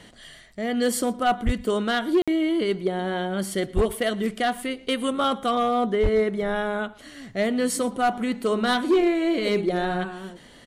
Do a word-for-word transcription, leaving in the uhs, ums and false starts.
Elles ne sont pas plutôt mariées, eh bien, c'est pour faire du café, et vous m'entendez bien. Elles ne sont pas plutôt mariées, eh bien,